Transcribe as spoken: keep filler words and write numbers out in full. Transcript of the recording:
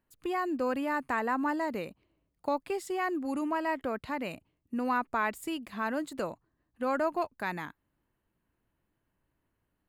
Caspian ᱫᱚᱨᱭᱟ ᱛᱟᱞᱟᱢᱟᱞᱟ ᱨᱮ ᱠᱚᱠᱮᱥᱤᱭᱟᱱ ᱵᱩᱨᱩᱢᱟᱞᱟ ᱴᱚᱴᱷᱟ ᱨᱮ ᱱᱚᱣᱟ ᱯᱟᱹᱨᱥᱤ ᱜᱷᱟᱨᱚᱸᱡᱽ ᱫᱚ ᱨᱚᱲᱚᱜᱚᱜ ᱠᱟᱱᱟ ᱾